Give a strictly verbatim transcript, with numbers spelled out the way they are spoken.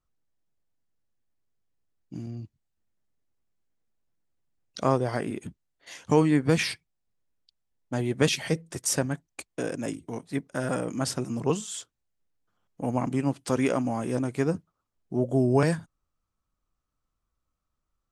مم. اه دي حقيقة. هو بيبقاش ما بيبقاش حتة سمك آه، ني، هو بيبقى مثلا رز وهم عاملينه بطريقة معينة كده، وجواه